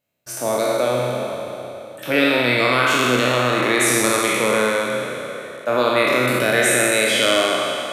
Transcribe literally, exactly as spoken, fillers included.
Ezt hallgattam. Ugyanúgy még a második vagy a harmadik részünkben, amikor te valamiért nem tudtál részt venni, és a